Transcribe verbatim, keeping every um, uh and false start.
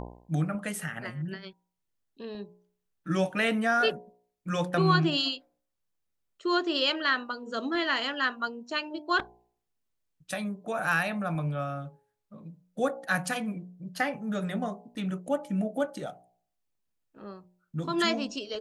bốn năm cây sả này. Sả này. Ừ. Luộc lên nhá. Thế Luộc chua tầm thì chua thì em làm bằng giấm hay là em làm bằng chanh với quất? chanh quất à? Em làm bằng ờ, quất à? Chanh chanh cũng được, nếu mà tìm được quất thì mua quất chị ạ. Ừ. Độ Hôm nay chua thì chị lại